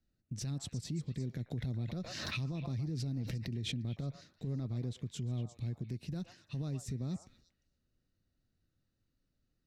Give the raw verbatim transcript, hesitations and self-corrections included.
जाँचपछि होटलका कोठाबाट हावा बाहिर जाने भेन्टिलेसनबाट कोरोना भाइरसको चुहावट भएको देखिँदा हवाई सेवा